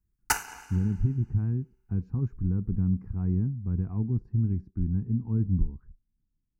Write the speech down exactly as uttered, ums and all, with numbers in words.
Seine Tätigkeit als Schauspieler begann Kraie bei der August-Hinrichs-Bühne in Oldenburg.